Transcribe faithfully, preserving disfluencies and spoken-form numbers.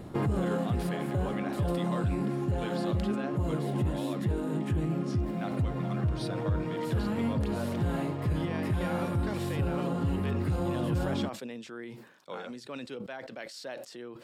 they're unfamiliar. I mean, a healthy Harden lives up to that, but overall, I mean, it's not quite one hundred percent Harden. Maybe doesn't live up to that. Yeah, yeah, I'm kind of fading out a little bit. You know, fresh off an injury. Oh, yeah. um, he's going into a back-to-back set too.